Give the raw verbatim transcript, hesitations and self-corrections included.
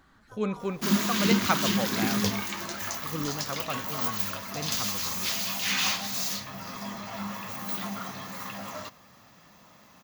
คุณคุณคุณไม่ต้องมาเล่นคำกับผมแล้วคุณรู้ไหมครับว่าตอนนี้คุณเล่นคำกับผม